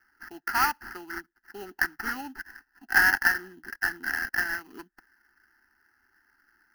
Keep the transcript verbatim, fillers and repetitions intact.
for carp, so we formed a guild, uh, and, and uh, uh,